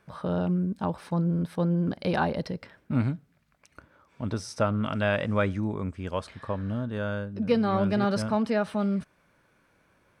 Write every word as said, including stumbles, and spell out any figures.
ähm, auch von, von A I-Ethik. Mhm. Und das ist dann an der N Y U irgendwie rausgekommen, ne? Der, genau, genau, das ja. kommt ja von